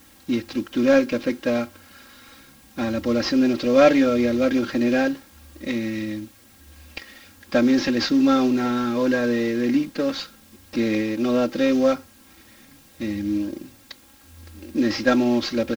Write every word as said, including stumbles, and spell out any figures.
y estructural que afecta a la población de nuestro barrio y al barrio en general. Eh, también se le suma una ola de delitos que no da tregua. Eh, necesitamos la